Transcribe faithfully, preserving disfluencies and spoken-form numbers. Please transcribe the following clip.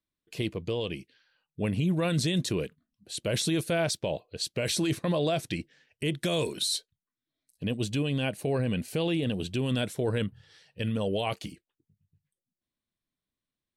capability. When he runs into it, especially a fastball, especially from a lefty, it goes. And it was doing that for him in Philly, and it was doing that for him in Milwaukee.